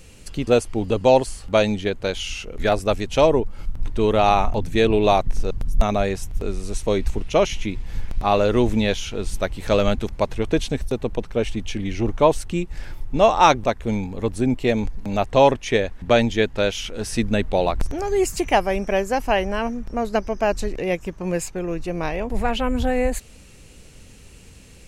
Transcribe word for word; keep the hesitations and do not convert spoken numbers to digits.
Zespół The Boars będzie też gwiazda wieczoru, która od wielu lat znana jest ze swojej twórczości, ale również z takich elementów patriotycznych, chcę to podkreślić, czyli Żurkowski. No a takim rodzynkiem na torcie będzie też Sydney Pollack. No to jest ciekawa impreza, fajna. Można popatrzeć, jakie pomysły ludzie mają. Uważam, że jest